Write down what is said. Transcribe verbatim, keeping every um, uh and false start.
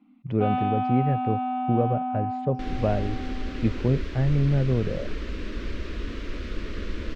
Durante el bachillerato jugaba al softball y fue animadora.